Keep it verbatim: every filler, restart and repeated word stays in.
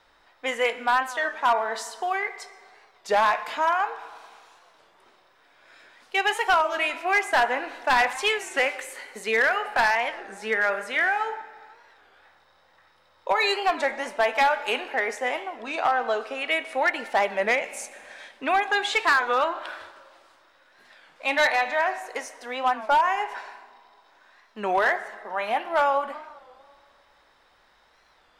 Visit monster power sport dot com. Give us a call at eight four seven, five two six, zero five zero zero. Or you can come check this bike out in person. We are located forty-five minutes north of Chicago. And our address is three one five North Rand Road,